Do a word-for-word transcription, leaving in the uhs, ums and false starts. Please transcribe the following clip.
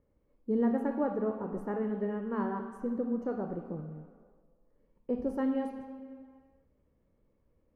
Y en la casa cuatro, a pesar de no tener nada, siento mucho a Capricornio. Estos años